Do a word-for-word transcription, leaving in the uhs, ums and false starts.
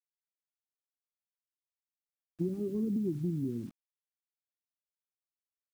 Yani olabilir, bilmiyorum.